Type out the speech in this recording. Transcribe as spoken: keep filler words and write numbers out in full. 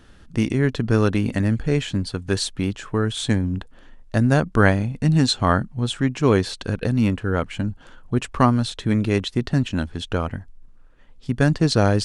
The irritability and impatience of this speech were assumed, and that Bray, in his heart, was rejoiced at any interruption which promised to engage the attention of his daughter. He bent his eyes